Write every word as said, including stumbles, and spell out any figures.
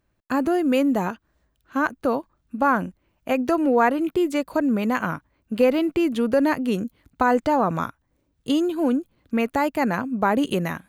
ᱟᱫᱚᱭ ᱢᱮᱱᱫᱟ ᱦᱟᱜᱛᱚ ᱵᱟᱝ ᱮᱠᱫᱚᱢ ᱳᱣᱟᱨᱮᱱᱴᱤ ᱡᱮᱠᱷᱚᱱ ᱢᱮᱱᱟᱜᱼᱟ ᱜᱮᱨᱮᱱᱴᱤ ᱡᱩᱫᱟᱹᱱᱟᱜ ᱜᱤᱧ ᱯᱟᱞᱴᱟᱣ ᱟᱢᱟ᱾ ᱤᱧ ᱦᱩᱧ ᱢᱮᱛᱟᱭ ᱠᱟᱱᱟ ᱵᱟᱹᱲᱤᱡ ᱮᱱᱟ᱾